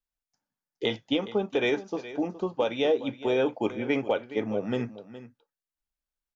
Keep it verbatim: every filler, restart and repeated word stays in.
El tiempo entre estos puntos varía y puede ocurrir en cualquier momento.